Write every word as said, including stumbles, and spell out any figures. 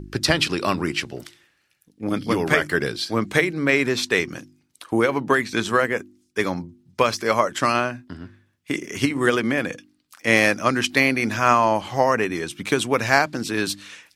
potentially unreachable when, when your Pey- record is. When Peyton made his statement, whoever breaks this record, they're going to bust their heart trying. Mm-hmm. He, he really meant it. And understanding how hard it is. Because what happens is